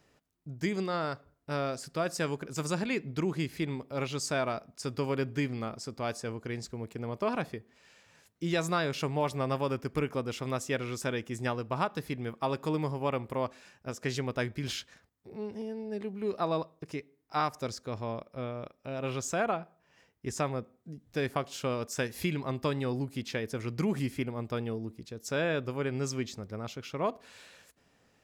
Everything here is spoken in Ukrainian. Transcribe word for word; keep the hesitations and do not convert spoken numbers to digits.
Дивна е, ситуація в Україні. Це взагалі другий фільм режисера. Це доволі дивна ситуація в українському кінематографі. І я знаю, що можна наводити приклади, що в нас є режисери, які зняли багато фільмів, але коли ми говоримо про, скажімо так, більш, я не люблю, але окей, авторського е, режисера, і саме той факт, що це фільм Антоніо Лукіча, і це вже другий фільм Антоніо Лукіча, це доволі незвично для наших широт.